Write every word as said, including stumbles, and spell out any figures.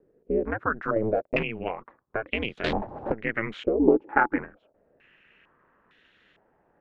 He had never dreamed that any walk, that anything, could give him so much happiness.